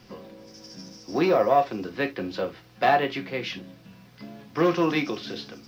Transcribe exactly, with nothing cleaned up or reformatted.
We are often the victims of bad education, brutal legal system,